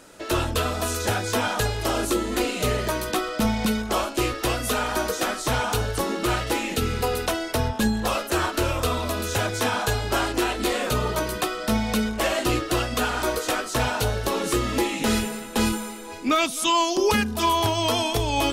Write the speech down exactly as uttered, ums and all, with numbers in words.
Soweto